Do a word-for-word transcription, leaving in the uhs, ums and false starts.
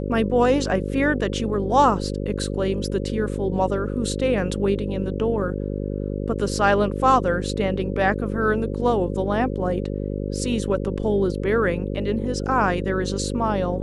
"My boys, I feared that you were lost," exclaims the tearful mother who stands waiting in the door. But the silent father, standing back of her in the glow of the lamplight, sees what the pole is bearing, and in his eye there is a smile.